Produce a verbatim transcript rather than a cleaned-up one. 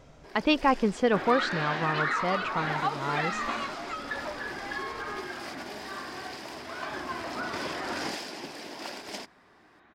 I think I can sit a horse now, Ronald said, trying to rise.